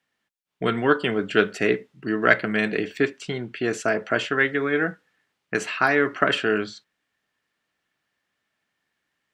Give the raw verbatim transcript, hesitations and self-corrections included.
When working with drip tape, we recommend a fifteen P S I pressure regulator, as higher pressures